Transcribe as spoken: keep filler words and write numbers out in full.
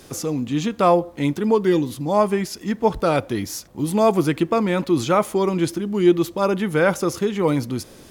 digital entre modelos móveis e portáteis. Os novos equipamentos já foram distribuídos para diversas regiões do estado.